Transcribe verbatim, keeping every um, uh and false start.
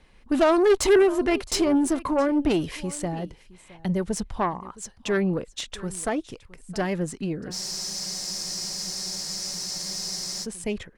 "We've only two of the big tins of corned beef," he said, and there was a pause, during which, to a psychic, Diva's ears, the satyr